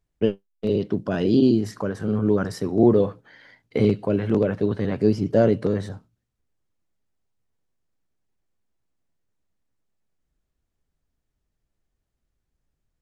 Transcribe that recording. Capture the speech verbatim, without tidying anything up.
eh, tu país, cuáles son los lugares seguros, eh, cuáles lugares te gustaría que visitar y todo eso.